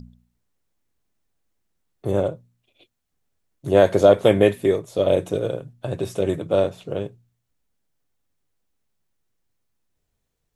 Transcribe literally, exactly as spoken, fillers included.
Yeah. Yeah, because I play midfield, so I had to I had to study the best, right?